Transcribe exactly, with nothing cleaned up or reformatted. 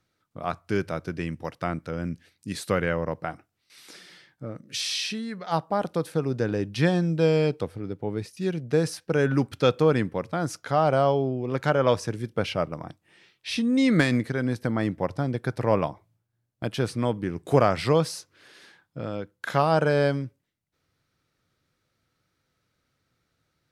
atât, atât de importantă în istoria europeană. Și apar tot felul de legende, tot felul de povestiri despre luptători importanți care, au, care l-au servit pe Charlemagne. Și nimeni, cred, nu este mai important decât Roland, acest nobil curajos care